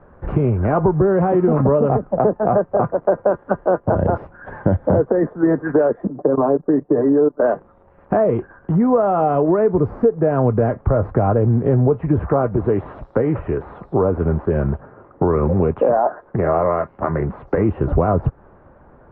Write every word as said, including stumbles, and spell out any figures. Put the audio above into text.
King. Albert Berry, how you doing, brother? Nice. uh, thanks for the introduction, Tim. I appreciate you. You're the best. Hey, you uh, were able to sit down with Dak Prescott in, in what you described as a spacious residence inn room, which, yeah. you know, I, don't, I mean, spacious. Wow, it's